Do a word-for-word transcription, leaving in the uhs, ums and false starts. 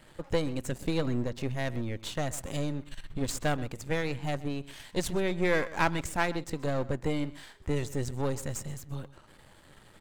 thing. It's a feeling that you have in your chest and your stomach. It's very heavy. It's where you're, I'm excited to go, but then there's this voice that says, but